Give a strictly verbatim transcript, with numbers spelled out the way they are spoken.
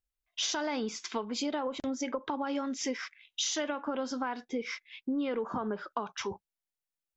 Szaleństwo wyzierało się z jego pałających, szeroko rozwartych, nieruchomych oczu.